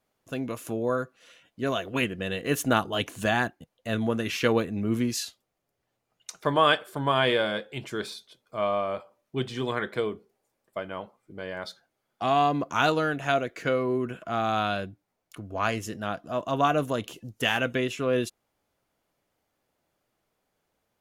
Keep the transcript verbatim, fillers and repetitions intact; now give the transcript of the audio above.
thing before, you're like, wait a minute, it's not like that. And when they show it in movies, for my for my uh, interest, uh, what did you learn how to code? If I know, if you may ask. Um, I learned how to code. Uh, why is it not a, a lot of like database related?